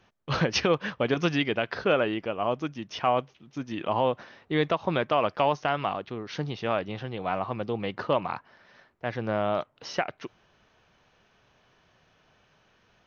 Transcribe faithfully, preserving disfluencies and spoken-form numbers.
我就我就自己给他刻了一个，然后自己敲自己，然后因为到后面到了高三嘛，就是申请学校已经申请完了，后面都没课嘛。但是呢，下